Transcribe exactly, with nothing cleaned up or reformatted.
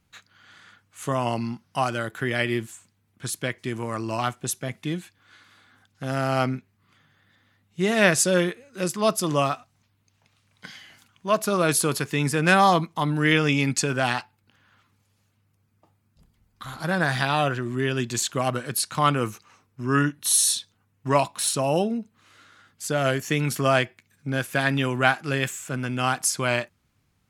from either a creative perspective or a live perspective. Um, yeah, so there's lots of lot, lots of those sorts of things, and then I'm I'm really into that. I don't know how to really describe it. It's kind of roots, rock, soul. So things like Nathaniel Rateliff and the Night Sweat,